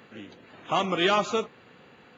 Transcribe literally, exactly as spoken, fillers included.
हम रियासत